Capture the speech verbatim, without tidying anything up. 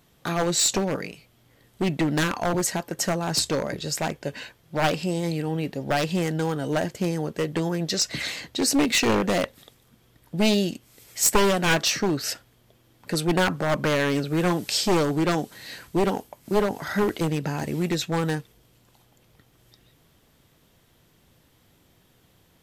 our story. We do not always have to tell our story. Just like the right hand, you don't need the right hand knowing the left hand what they're doing. Just, just make sure that we stay in our truth, because we're not barbarians. We don't kill. We don't. We don't. We don't hurt anybody. We just want to